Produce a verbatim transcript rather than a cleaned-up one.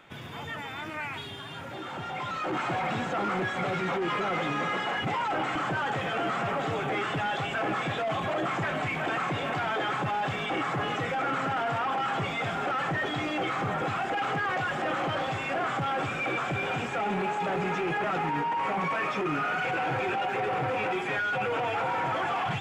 From Perchuli.